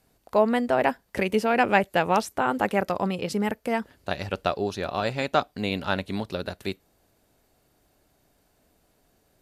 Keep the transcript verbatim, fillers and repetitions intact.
kommentoida, kritisoida, väittää vastaan tai kertoa omia esimerkkejä. Tai ehdottaa uusia aiheita, niin ainakin mut löytää Twitterissä.